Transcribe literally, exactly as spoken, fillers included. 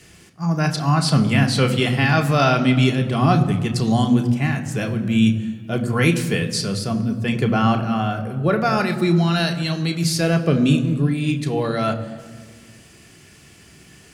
Oh, that's awesome. Yeah. So if you have uh, maybe a dog that gets along with cats, that would be a great fit. So something to think about. Uh, what about if we want to, you know, maybe set up a meet and greet or uh,